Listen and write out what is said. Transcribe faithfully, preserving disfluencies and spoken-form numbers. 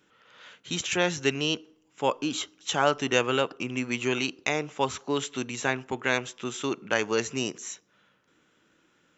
he stressed the need for each child to develop individually and for schools to design programmes to suit diverse needs